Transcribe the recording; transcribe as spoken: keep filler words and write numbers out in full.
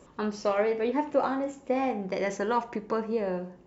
I'm sorry but you have to understand that there's a lot of people here